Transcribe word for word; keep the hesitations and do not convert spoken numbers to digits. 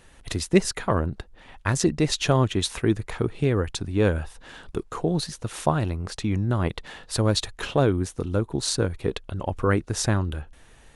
It is this current, as it discharges through the coherer to the earth, that causes the filings to unite so as to close the local circuit and operate the sounder.